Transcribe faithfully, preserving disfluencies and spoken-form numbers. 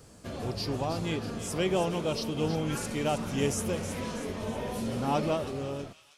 Očuvanje svega onoga što Domovinski rat jeste, nagla,